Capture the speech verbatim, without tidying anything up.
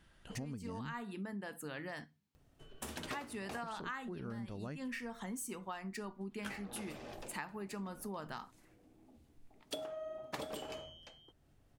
追究阿姨们的责任。他觉得阿姨们一定是很喜欢这部电视剧才会这么做的。